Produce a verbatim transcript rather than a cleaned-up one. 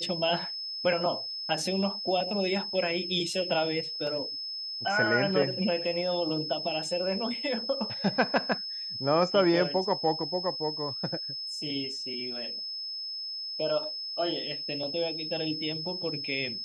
hecho más. Bueno, no, hace unos cuatro días por ahí hice otra vez, pero ah, no, Excelente. no he tenido voluntad para hacer de nuevo. No, está Y bien, pues, poco a poco, poco a poco. sí, sí, bueno. Pero, oye, este, no te voy a quitar el tiempo porque